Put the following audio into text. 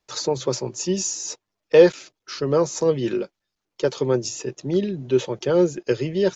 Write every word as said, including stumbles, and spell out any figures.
cent soixante-six F chemin Saint-Ville, quatre-vingt-dix-sept mille deux cent quinze Rivière